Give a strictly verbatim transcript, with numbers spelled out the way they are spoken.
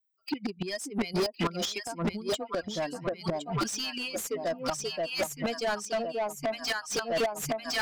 कि डिबिया से मैंने मनुष्य का खून छूकर डाला, इसीलिए इसे डरता हूं। मैं जानता हूं